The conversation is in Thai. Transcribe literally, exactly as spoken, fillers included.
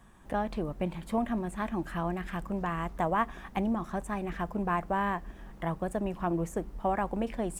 ก็ถือว่าเป็นช่วงธรรมชาติของเขานะคะคุณบาสแต่ว่าอันนี้หมอเข้าใจนะคะคุณบาสว่าเราก็จะมีความรู้สึกเพราะเราก็ไม่เคย